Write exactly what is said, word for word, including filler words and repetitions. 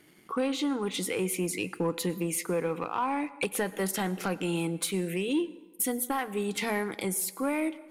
equation, which is A C is equal to V squared over R, except this time plugging in two V. Since that V term is squared,